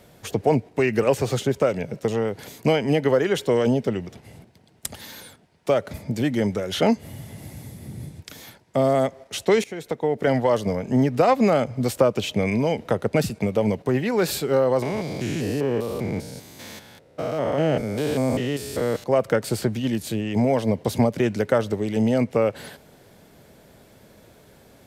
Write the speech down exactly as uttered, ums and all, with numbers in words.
чтобы он поигрался со шрифтами. Это же... Но мне говорили, что они это любят. Так, двигаем дальше. А, что еще из такого прям важного? Недавно достаточно, ну, как относительно давно, появилась возможность... Есть вкладка Accessibility, и можно посмотреть для каждого элемента